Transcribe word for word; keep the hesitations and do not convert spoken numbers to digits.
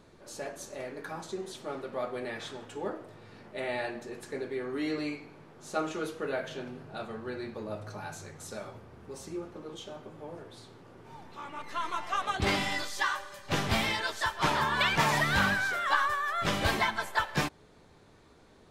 sets and the costumes from the Broadway National Tour, and it's going to be a really sumptuous production of a really beloved classic. So we'll see you at the Little Shop of Horrors. Come on, come on, come on, little shop, little shop of horrors.